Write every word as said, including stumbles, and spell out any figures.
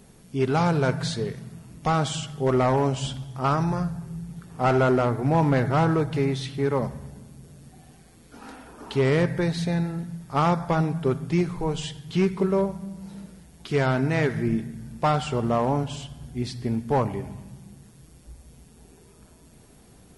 Ιλάλλαξε πας ο λαός άμα, αλλά λαγμό μεγάλο και ισχυρό, και έπεσεν άπαν το τείχος κύκλο, και ανέβη πας ο λαός εις την πόλην.